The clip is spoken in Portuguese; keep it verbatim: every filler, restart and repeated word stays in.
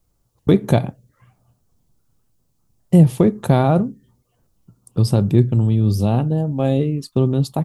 Foi caro. É, foi caro. Eu sabia que eu não ia usar, né? Mas pelo menos tá